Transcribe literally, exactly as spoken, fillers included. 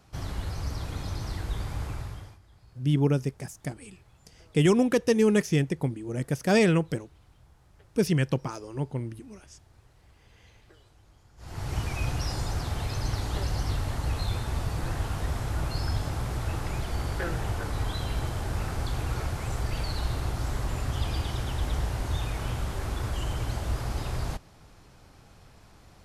Víboras de cascabel. Que yo nunca he tenido un accidente con víbora de cascabel, ¿no? Pero pues sí me he topado, ¿no? Con víboras.